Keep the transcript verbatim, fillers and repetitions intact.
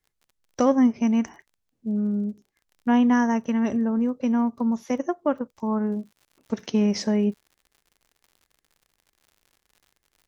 todo en general. Mm, no hay nada que no me- lo único que no como cerdo por, por, porque soy,